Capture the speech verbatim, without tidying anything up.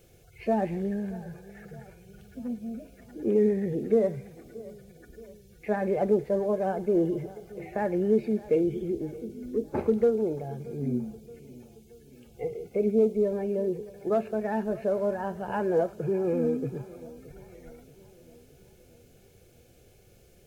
Saturday. Yeah, Saturday I do some what I do. Saturday usually they could do that. There is a deal I use. What's what I have so what I have.